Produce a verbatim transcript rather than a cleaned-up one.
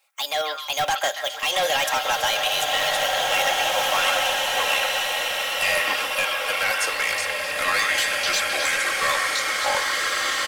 I know, I know about the, like, I know that I talk about diabetes management the way that people find it. And, and, and that's amazing. And I used to just believe that that was the part.